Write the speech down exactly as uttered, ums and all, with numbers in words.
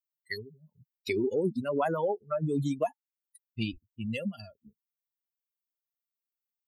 kiểu kiểu ố chị nó quá lố, nó vô duyên quá. Thì thì nếu mà